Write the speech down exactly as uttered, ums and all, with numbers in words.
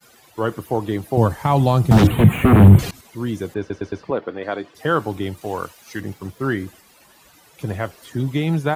right before game four, how long can they keep shooting threes at this, this, this clip? And they had a terrible game four shooting from three. Can they have two games that